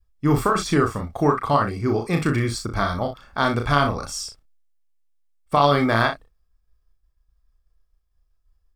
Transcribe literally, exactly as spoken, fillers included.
You will first hear from Court Carney, who will introduce the panel and the panelists. Following that,